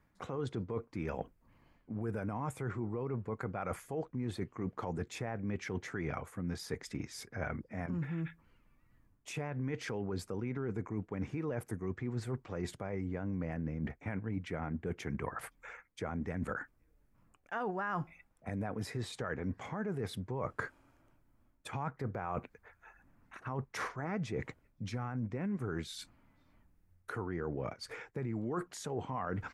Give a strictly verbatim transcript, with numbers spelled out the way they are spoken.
closed a book deal with an author who wrote a book about a folk music group called the Chad Mitchell Trio from the sixties. Um, and mm-hmm. Chad Mitchell was the leader of the group. When he left the group, he was replaced by a young man named Henry John Duchendorf, John Denver. Oh, wow. And that was his start. And part of this book talked about how tragic John Denver's career was, that he worked so hard.